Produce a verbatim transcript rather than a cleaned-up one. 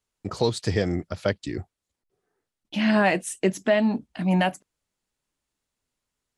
close to him affect you? Yeah, it's it's been, I mean, that's